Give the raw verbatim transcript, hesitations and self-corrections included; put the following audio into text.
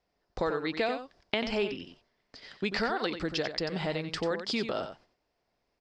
Puerto Rico, and Haiti. We currently project him heading toward Cuba.